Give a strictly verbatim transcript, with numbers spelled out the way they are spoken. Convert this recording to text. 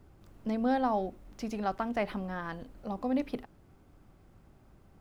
ในเมื่อเราจริงๆเราตั้งใจทำงานเราก็ไม่ได้ผิด